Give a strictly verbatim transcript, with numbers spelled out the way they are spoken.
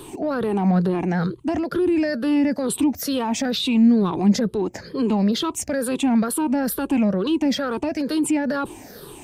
o arenă modernă. Dar lucrările de reconstrucție așa și nu au început. În două mii șaptesprezece, Ambasada Statelor Unite și-a arătat intenția de a